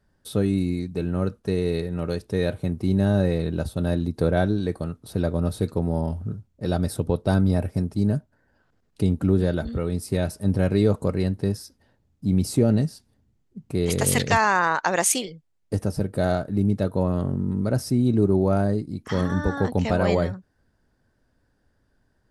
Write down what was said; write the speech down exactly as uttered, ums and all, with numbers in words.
Soy del norte, noroeste de Argentina, de la zona del litoral, le con- se la conoce como la Mesopotamia Argentina, que incluye a las Ujú. provincias Entre Ríos, Corrientes y Misiones, Está que cerca a Brasil. está cerca, limita con Brasil, Uruguay y con un poco Ah, con qué Paraguay. bueno.